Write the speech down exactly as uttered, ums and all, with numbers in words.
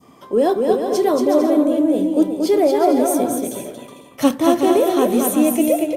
ඔයා කොච්චර අමාරුවෙන් ඉන්නේ කොච්චර යාව මිස් වෙන්නේ. කතා කරේ හදිසියකට